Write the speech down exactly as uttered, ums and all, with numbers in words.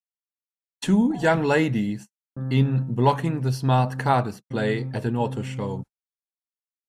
Two young ladies in blocking the smart car display at an auto show.